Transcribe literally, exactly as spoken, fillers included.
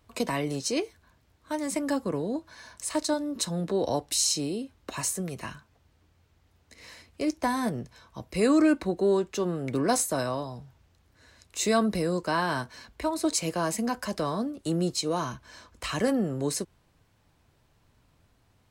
이렇게 난리지? 하는 생각으로 사전 정보 없이 봤습니다. 일단 배우를 보고 좀 놀랐어요. 주연 배우가 평소 제가 생각하던 이미지와 다른 모습